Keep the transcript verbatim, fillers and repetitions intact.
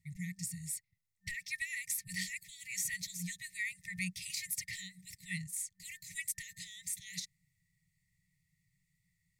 practices. Pack your bags with high-quality essentials you'll be wearing for vacations to come with Quince. Go to quince dot com slash